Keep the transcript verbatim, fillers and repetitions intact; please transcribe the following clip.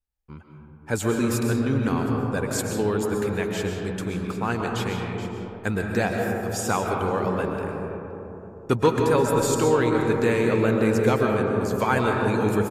has released a new novel that explores the connection between climate change and the death of Salvador Allende. The book tells the story of the day Allende's government was violently overthrown